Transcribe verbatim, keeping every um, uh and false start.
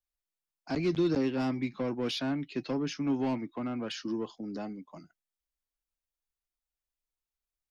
اگه دو دقیقه هم بیکار باشن کتابشون رو وا میکنن و شروع به خوندن میکنن.